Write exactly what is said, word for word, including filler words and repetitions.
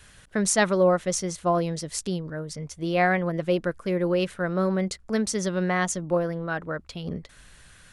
From several orifices, volumes of steam rose into the air, and when the vapor cleared away for a moment, glimpses of a mass of boiling mud were obtained.